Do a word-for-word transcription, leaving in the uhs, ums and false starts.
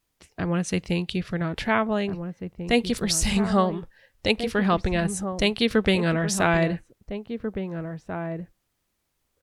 I want to say thank you for not traveling. I want to say thank, thank you, you for, for staying traveling. home. Thank, thank you for helping us. Home. Thank you for being thank on our side. Us. Thank you for being on our side.